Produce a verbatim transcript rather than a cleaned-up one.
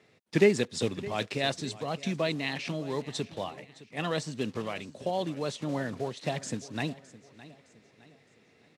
Today's episode of the podcast is brought to you by National Roper Supply. N R S has been providing quality Western wear and horse tack since nineteen